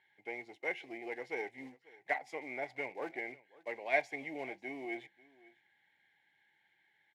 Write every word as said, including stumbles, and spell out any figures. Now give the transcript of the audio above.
and things, especially like I said, if you got something that's been working, like the last thing you want to do is